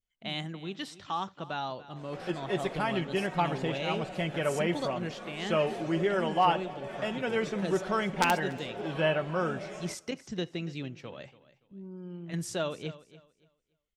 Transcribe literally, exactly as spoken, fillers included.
And we just talk about emotional It's, it's a kind of dinner conversation I almost can't get away from. So we hear it a lot. And, you know, there's some recurring patterns that emerge. You stick to the things you enjoy. And so if